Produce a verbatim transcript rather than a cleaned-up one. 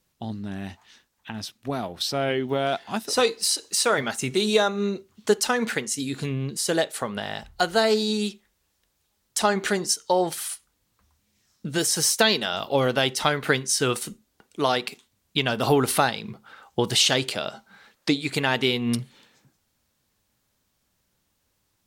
on there as well. So uh, I thought. So, so sorry, Matty. The um the tone prints that you can select from there, are they tone prints of the Sustainer, or are they tone prints of, like, you know, the Hall of Fame or the Shaker that you can add in?